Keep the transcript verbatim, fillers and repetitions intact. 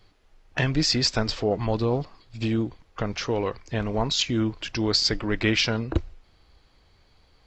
M V C stands for Model View Controller, and wants you to do a segregation